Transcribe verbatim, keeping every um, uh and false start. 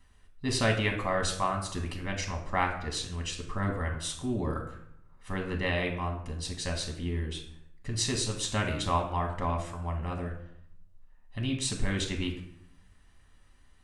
This idea corresponds to the conventional practice in which the program of schoolwork, for the day, month, and successive years, consists of studies all marked off from one another, and each supposed to be